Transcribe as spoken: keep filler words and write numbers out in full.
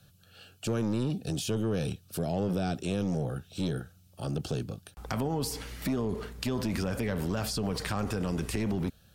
Join me and Sugar Ray for all of that and more here on The Playbook. I almost feel guilty because I think I've left so much content on the table